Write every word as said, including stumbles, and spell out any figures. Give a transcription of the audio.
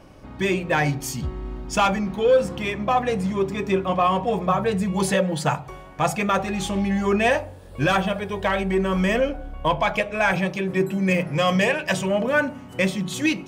pays d'Haïti. Ça vient cause que m'pa vle di yo traiter en parent pauvre, m'pa vle di gros mot ça. Parce que Martelly sont millionnaires, l'argent Petro-Caribé nan mel, en paquet l'argent qu'elle détourne nan mel, elles sont comprendre ainsi de suite.